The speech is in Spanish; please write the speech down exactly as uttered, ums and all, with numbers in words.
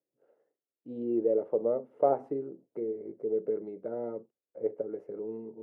y de la forma fácil que, que me permita establecer un,